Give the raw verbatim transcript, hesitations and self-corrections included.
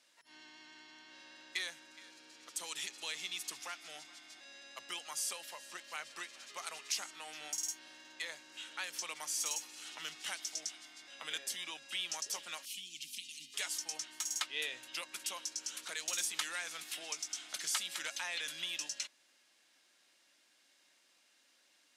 Yeah, I told Hit Boy he needs to rap more. I built myself up brick by brick, but I don't trap no more. Yeah, I ain't full of myself, I'm impactful. I'm in a two-door beam, I'm topping up fuel, you think you gas for? Yeah. Drop the top, cause they wanna see me rise and fall. I can see through the eye of the needle.